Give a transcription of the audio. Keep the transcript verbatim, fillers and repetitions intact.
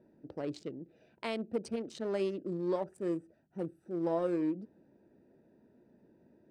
depletion, and potentially losses have flowed